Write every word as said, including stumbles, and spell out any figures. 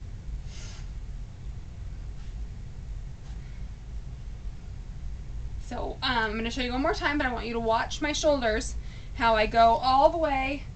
So um, I'm going to show you one more time, but I want you to watch my shoulders, how I go all the way